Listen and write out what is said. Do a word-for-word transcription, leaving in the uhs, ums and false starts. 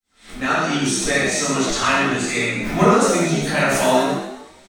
Now that you've spent so much time in this game, one of those things you kind of fall